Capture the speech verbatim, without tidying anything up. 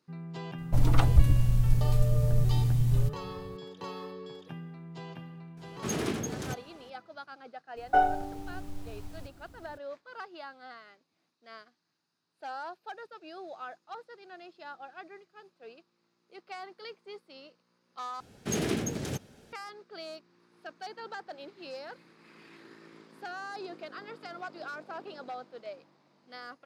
Hari ini aku bakal ngajak kalian ke satu tempat, yaitu di Kota Baru Parahyangan. Nah, so for those of you who are outside Indonesia or other country, you can click C C or can click subtitle button in here, so you can understand what we are talking about today. Nah,